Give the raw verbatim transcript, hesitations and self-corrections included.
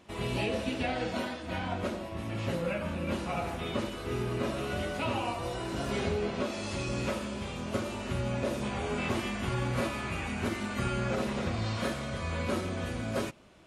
If you got a burn down, it's your end of the time. Your car will go.